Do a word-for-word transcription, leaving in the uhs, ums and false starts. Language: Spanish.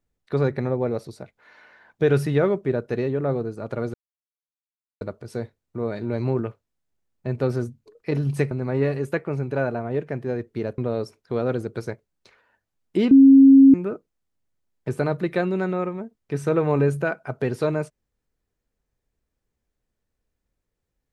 cosa de que no lo vuelvas a usar. Pero si yo hago piratería, yo lo hago desde, a través de la P C, lo, lo emulo. Entonces, el se- donde mayor- está concentrada la mayor cantidad de piratas, los jugadores de P C. Y están aplicando una norma que solo molesta a personas